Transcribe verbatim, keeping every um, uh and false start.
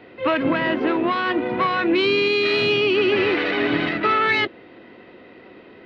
But where's the one for me?